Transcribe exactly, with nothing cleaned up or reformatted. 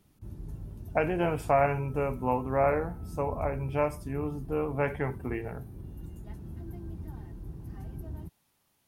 I didn't find the blow dryer, so I just used the vacuum cleaner.